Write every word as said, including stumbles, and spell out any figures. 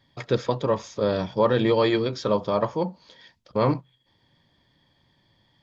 قعدت فترة في حوار اليو اي يو اكس لو تعرفه. تمام.